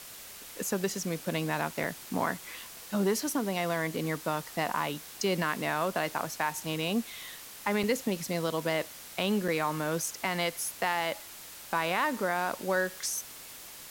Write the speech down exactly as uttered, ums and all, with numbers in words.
So this is me putting that out there more. Oh, this was something I learned in your book that I did not know, that I thought was fascinating. I mean, this makes me a little bit angry almost. And it's that Viagra works